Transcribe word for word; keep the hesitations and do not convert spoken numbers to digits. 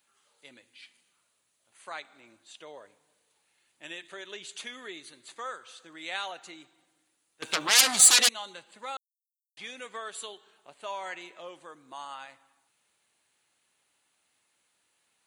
image. A frightening story. And it for at least two reasons. First, the reality that the one sitting on the throne has universal authority over my